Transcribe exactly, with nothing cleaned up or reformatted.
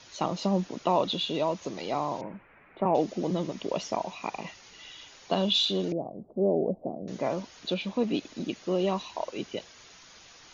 想象不到就是要怎么样照顾那么多小孩。但是两个我想应该就是会比一个要好一点。